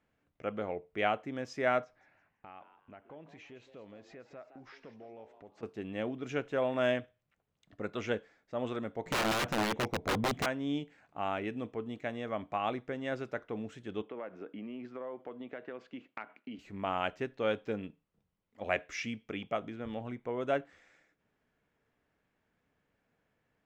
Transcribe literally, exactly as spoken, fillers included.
Prebehol piaty mesiac a na konci šiesteho mesiaca už to bolo v podstate neudržateľné, pretože samozrejme pokiaľ máte niekoľko podnikaní a jedno podnikanie vám páli peniaze, tak to musíte dotovať z iných zdrojov podnikateľských, ak ich máte, to je ten lepší prípad, by sme mohli povedať.